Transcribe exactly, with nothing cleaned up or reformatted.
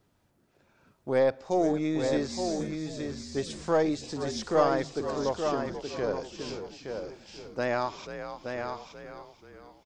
where Paul uses, where Paul uses this phrase to describe the Colossian church. They are, they are, they are, they are.